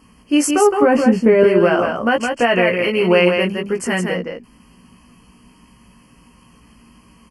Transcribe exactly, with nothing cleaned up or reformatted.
He spoke Russian fairly well, much better anyway than he pretended.